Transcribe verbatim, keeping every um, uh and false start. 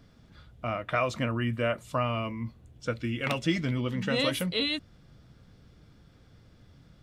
Uh, Kyle's going to read that from, is that the N L T, the New Living Translation? This is